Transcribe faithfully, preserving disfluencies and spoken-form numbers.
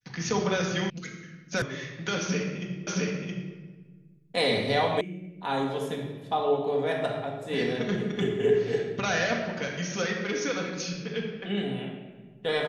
Porque isso é o Brasil, sabe? Então, assim, assim. É, realmente. Aí você falou com a verdade, né? Pra época, isso é impressionante. Uhum.